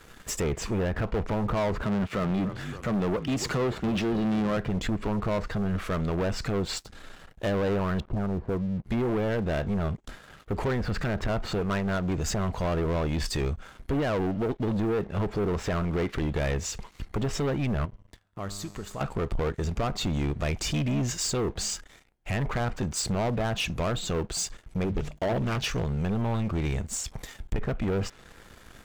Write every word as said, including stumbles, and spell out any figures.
states. We got a couple phone calls coming from you, from the East Coast, New Jersey, New York, and two phone calls coming from the West Coast, L A, Orange County. So be aware that, you know, recording was kind of tough, so it might not be the sound quality we're all used to. But yeah, we'll, we'll do it. Hopefully it'll sound great for you guys. But just to let you know, our Super Slack Report is brought to you by T D's Soaps. Handcrafted small batch bar soaps made with all natural and minimal ingredients. Pick up yours.